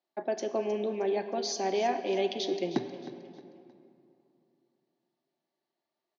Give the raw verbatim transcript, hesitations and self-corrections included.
Harrapatzeko mundu mailako sarea eraiki zuten.